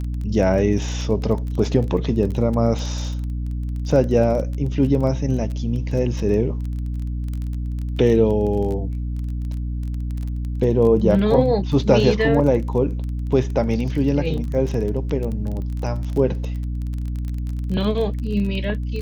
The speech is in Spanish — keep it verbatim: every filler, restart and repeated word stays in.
ya es otra cuestión porque ya entra más, o sea, ya influye más en la química del cerebro, pero pero ya no, con sustancias mira. como el alcohol, pues también influye en la sí. química del cerebro, pero no tan fuerte. No, y mira que